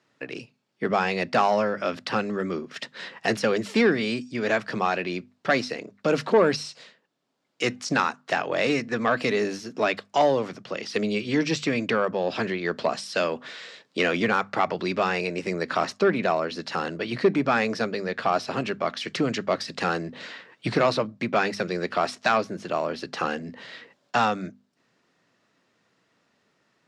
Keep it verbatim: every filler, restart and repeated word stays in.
You're buying a dollar of ton removed. And so in theory, you would have commodity pricing. But of course, it's not that way. The market is like all over the place. I mean, you're just doing durable hundred-year plus. So, you know, you're not probably buying anything that costs thirty dollars a ton, but you could be buying something that costs one hundred bucks or two hundred bucks a ton. You could also be buying something that costs thousands of dollars a ton. Um,